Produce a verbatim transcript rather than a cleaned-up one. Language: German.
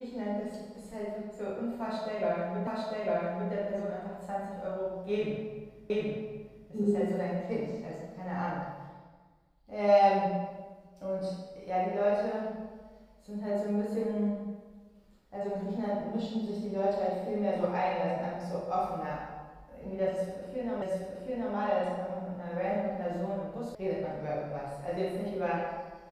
Ich nenne das ist halt so unvorstellbar. Unvorstellbar. Dann wird der Person einfach zwanzig Euro geben. geben. Das ist halt so dein Kind, also keine Ahnung. Ähm, und ja, die Leute sind halt so ein bisschen, also in Griechenland mischen sich die Leute halt viel mehr so ein, das ist einfach so offener. Irgendwie das ist viel, das ist viel normaler, als wenn man mit einer random Person im Bus redet man über was. Also jetzt nicht über